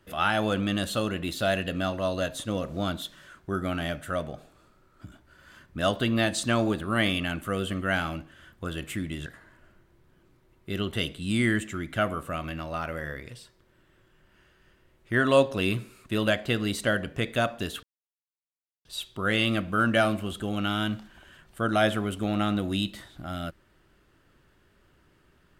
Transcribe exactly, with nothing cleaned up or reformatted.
If Iowa and Minnesota decided to melt all that snow at once, we're going to have trouble. Melting that snow with rain on frozen ground was a true disaster. It'll take years to recover from in a lot of areas. Here locally, field activity started to pick up this week. Spraying of burn downs was going on. Fertilizer was going on the wheat. Uh,